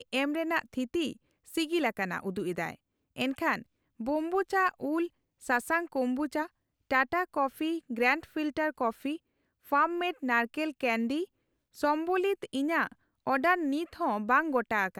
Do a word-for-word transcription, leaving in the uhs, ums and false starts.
ᱮᱢ ᱨᱮᱱᱟᱜ ᱛᱷᱤᱛᱤ ᱥᱤᱜᱤᱞ ᱟᱠᱟᱱᱟ ᱩᱫᱩᱜ ᱮᱫᱟᱭ ᱾ ᱮᱱᱠᱷᱟᱱ ᱵᱚᱢᱵᱩᱪᱟ ᱩᱞ ᱥᱟᱥᱟᱝ ᱠᱚᱢᱵᱩᱪᱟ, Tata coffee grand filter coffee, farm made ᱱᱟᱲᱠᱳᱞ ᱠᱟᱱᱰᱤ ᱥᱚᱢᱵᱚᱞᱤᱛᱚ ᱤᱧᱟᱜ ᱚᱰᱟᱨ ᱱᱤᱛᱦᱚ ᱵᱟᱝ ᱜᱚᱴᱟ ᱟᱠᱟᱱᱟ ᱾